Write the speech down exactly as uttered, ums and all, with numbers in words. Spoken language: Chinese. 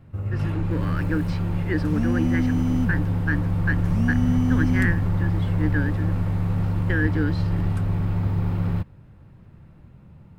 就是如果有情绪的时候，我就会一直在想怎么办怎么办怎么办怎么办。那我现在就是学的就是习得就是